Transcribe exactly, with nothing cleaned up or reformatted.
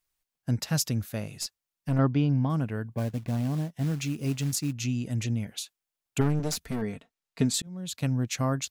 and testing phase and are being monitored by the Guyana Energy Agency G engineers. During this period, consumers can recharge